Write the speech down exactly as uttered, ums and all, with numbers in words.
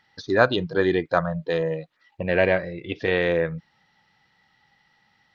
universidad y entré directamente en el área, eh, hice